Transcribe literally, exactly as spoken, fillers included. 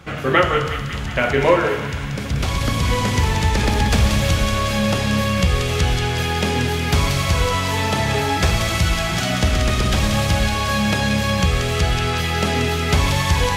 Remember, happy motoring.